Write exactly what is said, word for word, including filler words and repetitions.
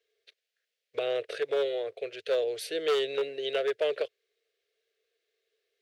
Ben, un très bon conducteur aussi, mais il n- il n'avait pas encore